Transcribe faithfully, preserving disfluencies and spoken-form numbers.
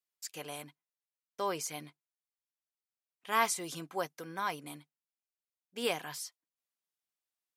askeleen, toisen. Rääsyihin puettu nainen. Vieras.